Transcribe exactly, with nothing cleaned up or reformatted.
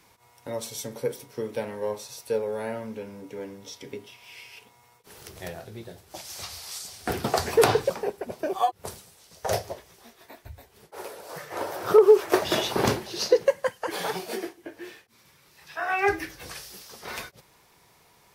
And also some clips to prove Dan and Ross are still around and doing stupid shit. Yeah, that'll be done.